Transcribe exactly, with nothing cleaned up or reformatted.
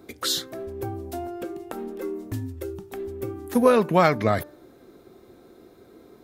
The World Wildlife